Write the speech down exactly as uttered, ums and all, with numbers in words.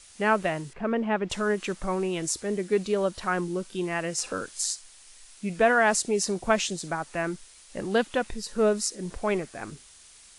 Now then, come and have a turn at your pony and spend a good deal of time looking at his hurts. You'd better ask me some questions about them, and lift up his hooves and point at them.